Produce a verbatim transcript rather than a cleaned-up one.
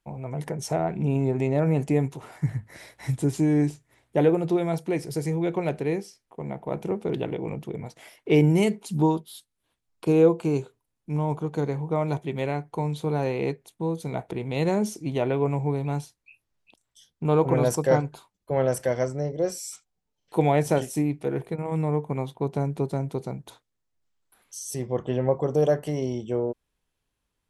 o no me alcanzaba ni el dinero ni el tiempo. Entonces, ya luego no tuve más Plays. O sea, sí jugué con la tres con la cuatro pero ya luego no tuve más. En Xbox, creo que, no, creo que habría jugado en la primera consola de Xbox, en las primeras, y ya luego no jugué más. No lo Como en las conozco ca- tanto. como en las cajas negras. Como esa, que- sí, pero es que no, no lo conozco tanto, tanto, tanto. sí, porque yo me acuerdo era que yo